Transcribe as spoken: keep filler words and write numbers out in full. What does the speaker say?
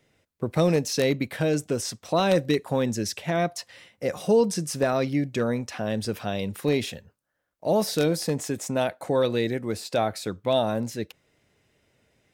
Proponents say because the supply of Bitcoins is capped, it holds its value during times of high inflation. Also, since it's not correlated with stocks or bonds, it